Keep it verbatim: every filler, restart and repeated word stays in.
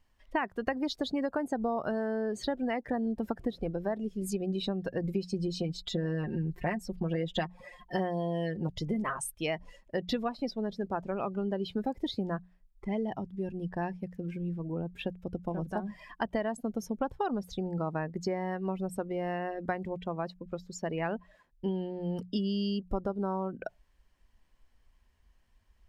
Tak, to tak wiesz też nie do końca, bo y, srebrny ekran no to faktycznie Beverly Hills dziewięćdziesiąt dwieście dziesięć, czy y, Friendsów może jeszcze, y, no czy Dynastię, y, czy właśnie Słoneczny Patrol oglądaliśmy faktycznie na teleodbiornikach, jak to brzmi w ogóle przedpotopowo, co? A teraz no to są platformy streamingowe, gdzie można sobie binge-watchować po prostu serial y, i podobno